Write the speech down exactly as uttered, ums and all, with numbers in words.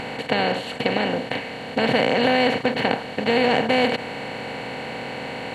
estás quemando. No sé, lo he escuchado. Yo, de hecho,